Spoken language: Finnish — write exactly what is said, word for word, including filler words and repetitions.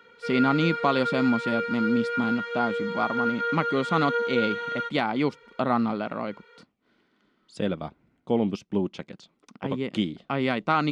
siinä on niin paljon semmoisia, että mistä mä en ole täysin varma, niin mä kyllä sanon, että ei, että jää just rannalle roikuttaa. Selvä. Columbus Blue Jackets. Ai, ai, ai, tää on